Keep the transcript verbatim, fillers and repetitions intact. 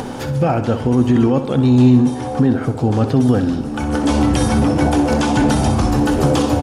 بعد خروج الوطنيين من حكومة الظل.